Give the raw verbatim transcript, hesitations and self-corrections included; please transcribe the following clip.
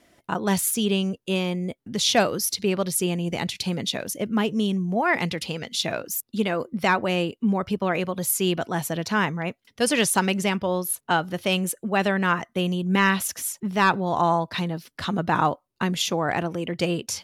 uh, less seating in the shows to be able to see any of the entertainment shows. It might mean more entertainment shows. You know, that way more people are able to see, but less at a time, right? Those are just some examples of the things. Whether or not they need masks, that will all kind of come about, I'm sure, at a later date.